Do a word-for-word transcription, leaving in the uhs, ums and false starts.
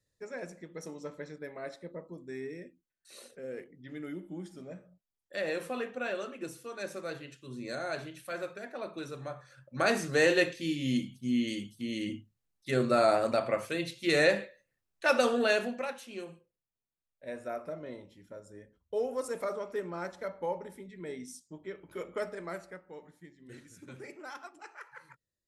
Essa que o pessoal usa a festa temática para poder é, diminuir o custo, né? É, eu falei pra ela, amiga, se for nessa da gente cozinhar, a gente faz até aquela coisa ma- mais velha que, que, que, que andar, andar pra frente, que é cada um leva um pratinho. Exatamente, fazer. Ou você faz uma temática pobre fim de mês. Porque com a temática pobre fim de mês não tem nada.